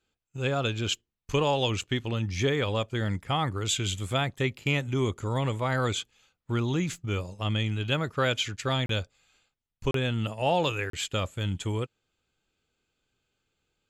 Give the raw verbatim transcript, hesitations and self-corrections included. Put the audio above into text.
they ought to just put all those people in jail up there in Congress, is the fact they can't do a coronavirus relief bill. I mean, the Democrats are trying to put in all of their stuff into it.